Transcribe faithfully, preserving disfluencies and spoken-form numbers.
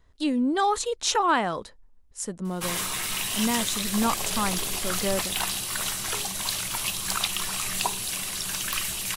"You naughty child," said the mother, and now she had not time to kill Gerda.